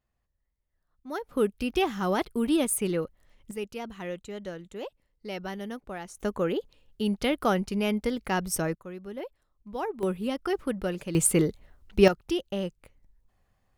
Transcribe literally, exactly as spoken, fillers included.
মই ফূৰ্তিতে হাৱাত উৰি আছিলো যেতিয়া ভাৰতীয় দলটোৱে লেবাননক পৰাস্ত কৰি ইণ্টাৰকণ্টিনেণ্টেল কাপ জয় কৰিবলৈ বৰ বঢ়িয়াকৈ ফুটবল খেলিছিল। ব্যক্তি এক